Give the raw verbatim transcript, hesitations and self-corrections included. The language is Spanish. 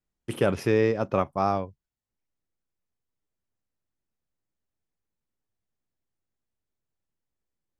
Y quedarse atrapado.